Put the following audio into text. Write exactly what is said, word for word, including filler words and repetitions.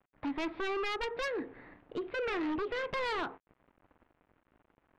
駄菓子屋のおばちゃん、いつもありがとう。